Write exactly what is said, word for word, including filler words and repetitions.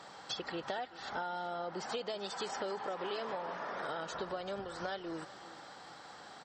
секретарь, быстрее донести свою проблему, чтобы о нем узнали.